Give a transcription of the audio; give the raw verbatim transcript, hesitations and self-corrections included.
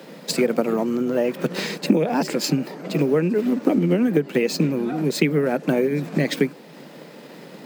to get a bit of run in the legs. But you know, as listen, you know, we're in, we're in a good place, and we'll, we'll see where we're at now next week.